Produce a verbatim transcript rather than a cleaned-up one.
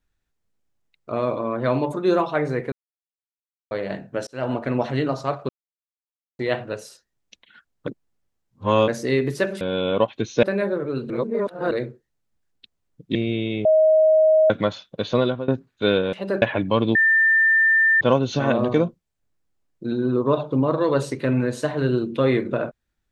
اه اه، هي المفروض يروحوا حاجه زي كده يعني، بس لا هم كانوا موحدين الاسعار كل سياح بس. ها. بس ايه بتسافر في آه، رحت الساحل. تانية غير ال- ولا ايه؟ إيه، مثلا السنة اللي فاتت آه، حتت. الساحل برضو. انت رحت الساحل قبل كده؟ اه رحت مره، بس كان الساحل الطيب بقى.